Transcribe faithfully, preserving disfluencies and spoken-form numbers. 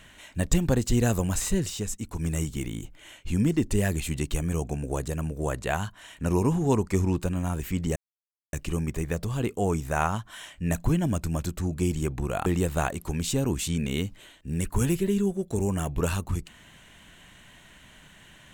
na temperature irathoma Celsius ikumi na igĩrĩ, humidity ya gĩcunjĩ kĩa mĩrongo mũgwanja na mũgwanja, na ruo rũhuho rũkĩhurutana na thibidi ya kilomita ithatũ harĩ o ithaa, na kwĩna matu matutungĩirie mbura. Rĩrĩa thaa ikũmi cia rũcinĩ nĩ kwĩrĩgĩrĩirwo gũkorwo na mbura hakuhĩ